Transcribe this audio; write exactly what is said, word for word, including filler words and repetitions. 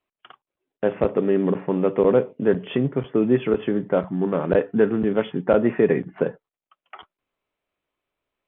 È stato membro fondatore del Centro Studi sulla Civiltà Comunale dell'Università di Firenze.